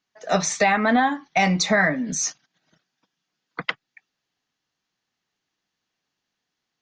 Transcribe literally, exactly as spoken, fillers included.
of stamina and turns.